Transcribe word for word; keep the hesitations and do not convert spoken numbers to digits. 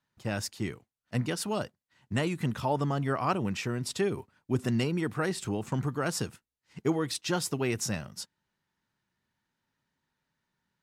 CastQ. And guess what? Now you can call them on your auto insurance too with the Name Your Price tool from Progressive. It works just the way it sounds.